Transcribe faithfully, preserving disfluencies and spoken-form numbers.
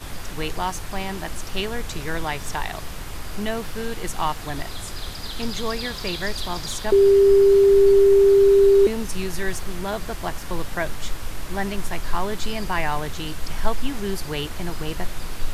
weight loss plan that's tailored to your lifestyle. No food is off limits. Enjoy your favorites while discovering. Noom's users love the flexible approach, blending psychology and biology to help you lose weight in a way that